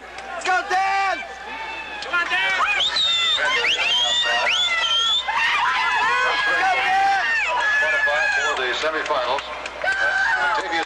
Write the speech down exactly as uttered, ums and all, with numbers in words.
Let's go, Dan! Come on, Dan! For the semifinals.